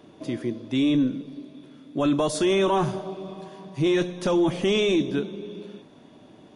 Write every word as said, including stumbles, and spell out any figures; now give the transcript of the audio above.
في الدين. والبصيرة هي التوحيد